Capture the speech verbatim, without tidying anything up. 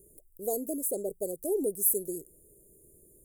వందన సమర్పణతో ముగిసింది.